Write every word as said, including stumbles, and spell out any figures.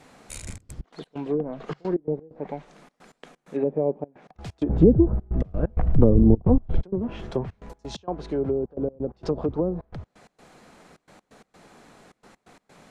C'est ce qu'on veut là. Oh les gonzesses, attends. Les affaires reprennent. Tu y es toi? Bah ouais. Bah moi pas. Putain de vache. Attends. C'est chiant parce que t'as la, la petite entretoise.